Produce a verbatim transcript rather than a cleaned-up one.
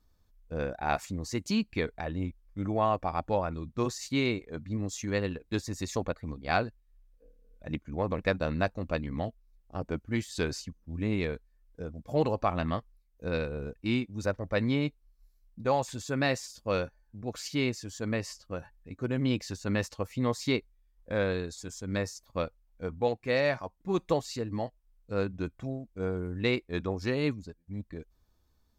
euh, à Finance Éthique, aller plus loin par rapport à nos dossiers euh, bimensuels de sécession patrimoniale, euh, aller plus loin dans le cadre d'un accompagnement, un peu plus, euh, si vous voulez, euh, euh, vous prendre par la main euh, et vous accompagner dans ce semestre euh, boursier, ce semestre économique, ce semestre financier, euh, ce semestre euh, bancaire, potentiellement euh, de tous euh, les euh, dangers. Vous avez vu que